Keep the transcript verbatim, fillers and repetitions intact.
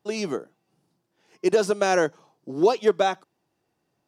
believer. It doesn't matter what your background